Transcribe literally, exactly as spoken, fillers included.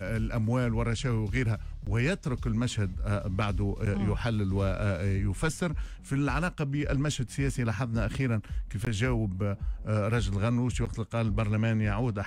الأموال والرشاوي وغيرها، ويترك المشهد بعده يحلل ويفسر. في العلاقة بالمشهد السياسي لاحظنا أخيرا كيف جاوب رجل غنوش وقت قال البرلمان يعود